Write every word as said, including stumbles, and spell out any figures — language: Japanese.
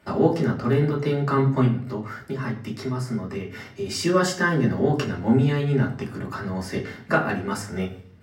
大きなトレンド転換ポイントに入ってきますので、週足単位での大きな揉み合いになってくる可能性がありますね。